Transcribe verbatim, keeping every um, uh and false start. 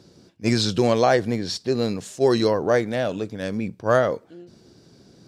Niggas is doing life. Niggas is still in the four yard right now looking at me proud. Mm-hmm.